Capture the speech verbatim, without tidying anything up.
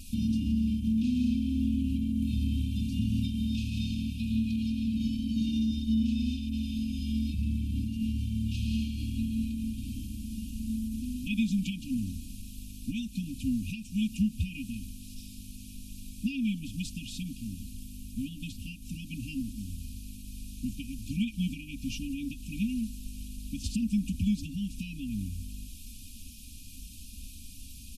Ladies and gentlemen, welcome to Halfway to Paradise. My name is Mister Sinclair, the oldest heartthrob in Hamilton. We've got a great new variety show lined up for you, with something to please the whole family.